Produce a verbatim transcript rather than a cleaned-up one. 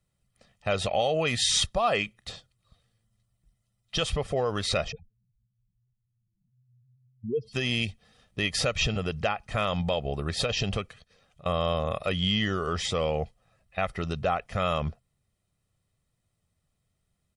has always spiked just before a recession, with the the exception of the dot-com bubble. The recession took uh, a year or so after the dot-com